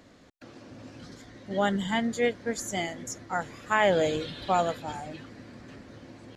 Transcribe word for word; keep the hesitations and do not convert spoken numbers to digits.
One hundred percent are highly qualified.